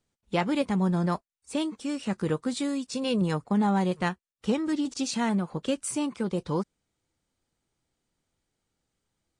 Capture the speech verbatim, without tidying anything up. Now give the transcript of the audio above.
敗れたものの、せんきゅうひゃくろくじゅういちねんに行われたケンブリッジシャーの補欠選挙で当選。